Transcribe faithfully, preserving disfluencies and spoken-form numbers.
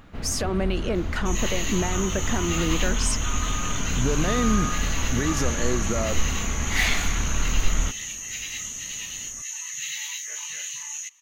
So many incompetent men become leaders? The main reason is that